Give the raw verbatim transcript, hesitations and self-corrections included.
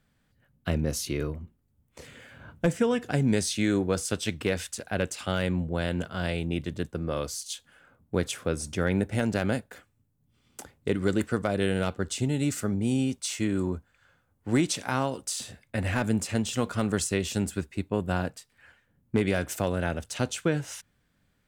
I miss you. I feel like I Miss You was such a gift at a time when I needed it the most, which was during the pandemic. It really provided an opportunity for me to reach out and have intentional conversations with people that maybe I'd fallen out of touch with,